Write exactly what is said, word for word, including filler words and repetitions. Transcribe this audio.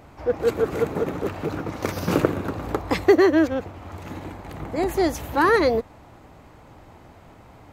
This is fun.